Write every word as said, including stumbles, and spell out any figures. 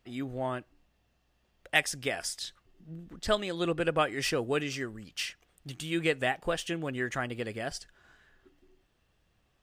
You want X guest. Tell me a little bit about your show. What is your reach? Do you get that question when you're trying to get a guest?